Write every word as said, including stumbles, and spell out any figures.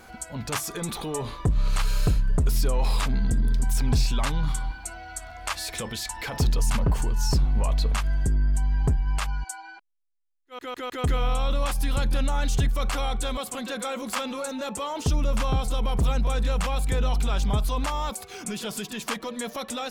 Und das Intro ist ja auch mh, ziemlich lang. Ich glaube, ich cutte das mal kurz. Warte. Girl, du hast direkt den Einstieg verkackt, denn was bringt der Geilwuchs, wenn du in der Baumschule warst? Aber brennt bei dir was, geh doch gleich mal zum Arzt. Nicht, dass ich dich fick und mir vergleich.